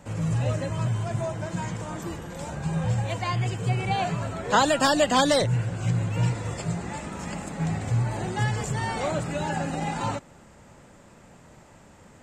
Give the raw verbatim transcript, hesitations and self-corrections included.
Thale Thale Thale